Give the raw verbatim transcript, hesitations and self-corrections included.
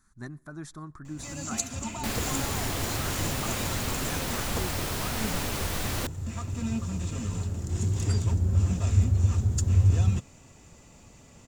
Then Featherstone produced the knife.